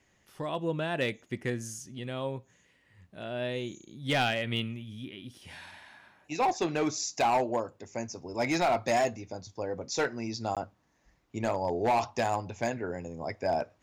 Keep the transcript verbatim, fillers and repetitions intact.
problematic because, you know, uh, yeah, I mean, yeah. He's also no stalwart defensively. Like, he's not a bad defensive player, but certainly he's not, you know, a lockdown defender or anything like that.